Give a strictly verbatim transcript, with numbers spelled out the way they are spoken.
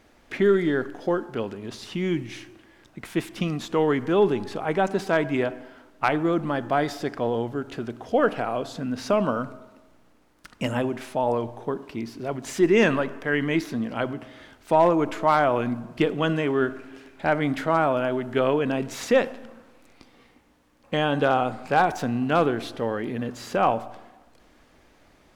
Superior Court building, this huge, like fifteen-story building. So I got this idea. I rode my bicycle over to the courthouse in the summer, and I would follow court cases. I would sit in like Perry Mason, you know. I would follow a trial and get when they were having trial, and I would go and I'd sit. And uh, that's another story in itself.